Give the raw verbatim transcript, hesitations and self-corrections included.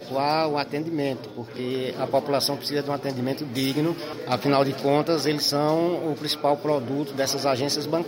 O atendimento, porque a população precisa de um atendimento digno, afinal de contas eles são o principal produto dessas agências bancárias.